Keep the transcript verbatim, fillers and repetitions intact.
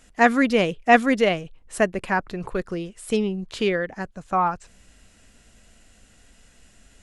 Every day, every day, said the captain quickly, seeming cheered at the thought.